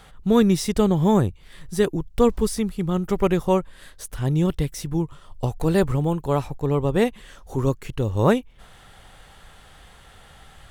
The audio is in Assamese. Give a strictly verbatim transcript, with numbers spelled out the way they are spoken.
মই নিশ্চিত নহয় যে উত্তৰ-পশ্চিম সীমান্ত প্ৰদেশৰ স্থানীয় টেক্সিবোৰ অকলে ভ্ৰমণ কৰাসকলৰ বাবে সুৰক্ষিত হয়।